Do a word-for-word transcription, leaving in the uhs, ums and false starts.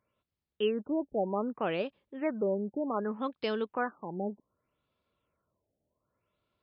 এইটোৱে প্ৰমাণ কৰে যে বেংকে মানুহক তেওঁলোকৰ সামাজিক